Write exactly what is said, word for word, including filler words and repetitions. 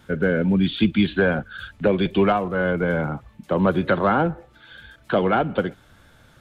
de municipis de, del litoral de, de, del Mediterrani cauran, perquè